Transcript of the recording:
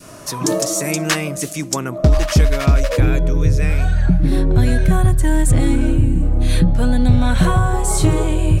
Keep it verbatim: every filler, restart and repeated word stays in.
With the same lanes, if you wanna pull the trigger, all you gotta do is aim. All you gotta do is aim. Pulling on my heartstrings.